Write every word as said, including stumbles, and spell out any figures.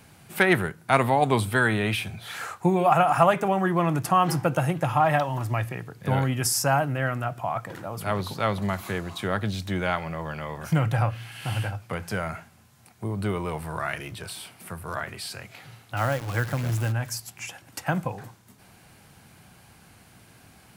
Favorite out of all those variations? Ooh, I, I like the one where you went on the toms, but I think the hi-hat one was my favorite. The yeah. one where you just sat in there on that pocket. That was really that was cool. That was my favorite too. I could just do that one over and over. No doubt, no doubt. But uh, we'll do a little variety just for variety's sake. All right. Well, here comes the next tempo.